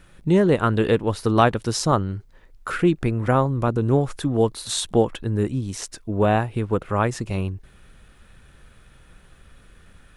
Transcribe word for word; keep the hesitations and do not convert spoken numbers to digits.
Nearly under it was the light of the sun, creeping round by the north towards the spot in the east, where he would rise again.